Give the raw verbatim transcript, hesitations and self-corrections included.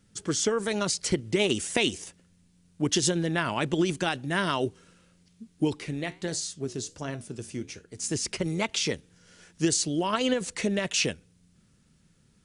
is preserving us today, faith, which is in the now. I believe God now will connect us with his plan for the future. It's this connection, this line of connection